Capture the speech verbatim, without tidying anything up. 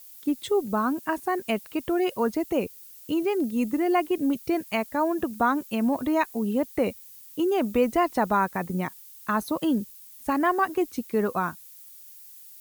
ᱠᱤᱪᱷᱩ ᱵᱟᱝ ᱟᱥᱟᱱ ᱮᱴᱠᱮᱴᱚᱬᱮ ᱚᱡᱮᱛᱮ ᱤᱧᱨᱮᱱ ᱜᱤᱫᱽᱨᱟᱹ ᱞᱟᱹᱜᱤᱫ ᱢᱤᱫᱴᱟᱝ ᱮᱠᱟᱣᱩᱱᱴ ᱵᱟᱝ ᱮᱢᱚᱜ ᱨᱮᱭᱟᱜ ᱩᱭᱦᱟᱹᱨᱛᱮ ᱤᱧᱮ ᱵᱮᱡᱟᱨ ᱪᱟᱵᱟ ᱟᱠᱟᱫᱤᱧᱟᱹ ᱾ ᱟᱥᱚᱜ ᱟᱹᱧ ᱥᱟᱱᱟᱢᱟᱜ ᱜᱮ ᱪᱤᱠᱟᱹᱲᱚᱜᱼᱟ ᱾